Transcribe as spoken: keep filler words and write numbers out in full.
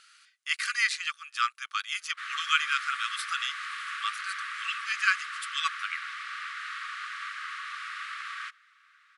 এখানে এসে যখন জানতে পারি যে বড় গাড়ি রাখার ব্যবস্থা নেই, মাথাটা তো গরম হয়ে যায় যে কিছু বলার থাকে না।